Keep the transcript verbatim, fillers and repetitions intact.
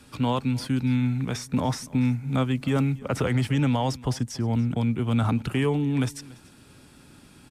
Norden, Süden, Westen, Osten navigieren. Also eigentlich wie eine Mausposition. Und über eine Handdrehung lässt